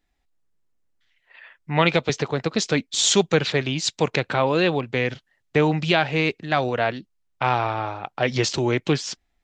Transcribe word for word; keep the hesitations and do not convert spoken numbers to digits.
Mónica, pues te cuento que estoy súper feliz porque acabo de volver de un viaje laboral a, a- y estuve pues